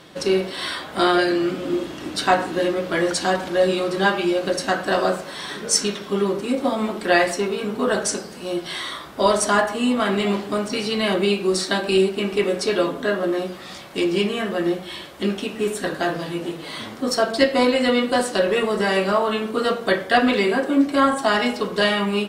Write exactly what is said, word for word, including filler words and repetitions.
छात्र गृह में पढ़े, छात्र गृह योजना भी है। अगर छात्रावास सीट फुल होती है तो हम किराए से भी इनको रख सकते हैं। और साथ ही माननीय मुख्यमंत्री जी ने अभी घोषणा की है कि इनके बच्चे डॉक्टर बने, इंजीनियर बने, इनकी फीस सरकार भरेगी। तो सबसे पहले जब इनका सर्वे हो जाएगा और इनको जब पट्टा मिलेगा तो इनके यहाँ सारी सुविधाएं होंगी।